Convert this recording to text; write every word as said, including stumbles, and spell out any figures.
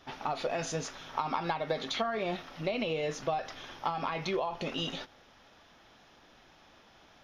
Uh, for instance, um, I'm not a vegetarian, Nene is, but um, I do often eat